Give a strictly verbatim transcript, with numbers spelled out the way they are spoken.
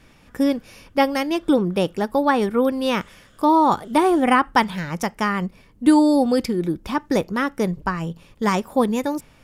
ขึ้นดังนั้นเนี่ยกลุ่มเด็กแล้วก็วัยรุ่นเนี่ยก็ได้รับปัญหาจากการดูมือถือหรือแท็บเล็ตมากเกินไปหลายคนเนี่ยต้อง